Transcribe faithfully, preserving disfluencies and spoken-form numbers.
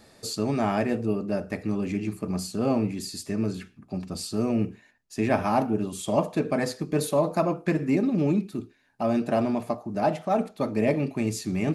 na área do, da tecnologia de informação, de sistemas de computação, seja hardware ou software, parece que o pessoal acaba perdendo muito ao entrar numa faculdade. Claro que tu agrega um conhecimento,